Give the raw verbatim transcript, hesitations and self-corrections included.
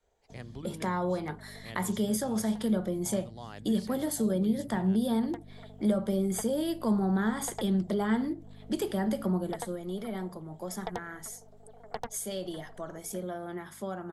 Estaba bueno. Así que eso vos sabés que lo pensé. Y después los souvenirs también lo pensé como más en plan, viste que antes como que los souvenirs eran como cosas más serias, por decirlo de una forma.